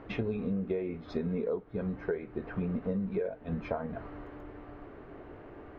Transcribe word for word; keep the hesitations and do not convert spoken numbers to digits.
initially engaged in the opium trade between India and China.